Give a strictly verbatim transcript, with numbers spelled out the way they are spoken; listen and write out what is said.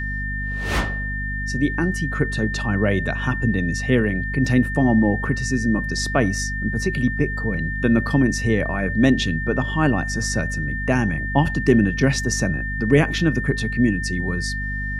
So the anti-crypto tirade that happened in this hearing contained far more criticism of the space, and particularly Bitcoin, than the comments here I have mentioned, but the highlights are certainly damning. After Dimon addressed the Senate, the reaction of the crypto community was